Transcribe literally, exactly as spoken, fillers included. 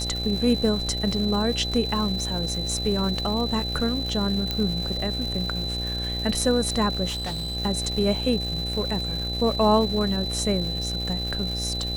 Next, we rebuilt and enlarged the almshouses beyond all that Colonel John Mohune could ever think of, and so established them as to be a haven forever for all worn-out sailors of that coast.